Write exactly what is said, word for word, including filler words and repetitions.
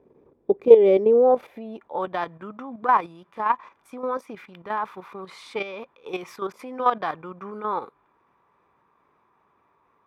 Òkè rẹ̀ ni wọ́n fi ọ̀dà dúdú gbá yíká tí wọ́n sì fi dà funfun ṣe ẹ̀ṣọ́ sínú ọ̀dà dúdú náà.